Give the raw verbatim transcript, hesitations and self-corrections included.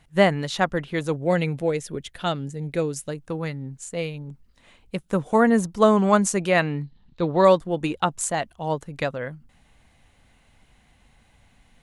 Then the shepherd hears a warning voice which comes and goes like the wind, saying, "If the horn is blown once again, the world will be upset altogether."